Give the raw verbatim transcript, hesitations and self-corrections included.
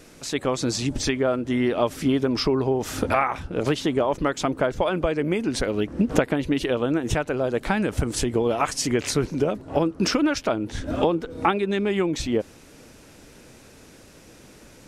Aus den siebzigern, die auf jedem Schulhof ah, richtige Aufmerksamkeit, vor allem bei den Mädels erregten. Da kann ich mich erinnern, ich hatte leider keine fünfziger oder achtziger Zünder und ein schöner Stand und angenehme Jungs hier.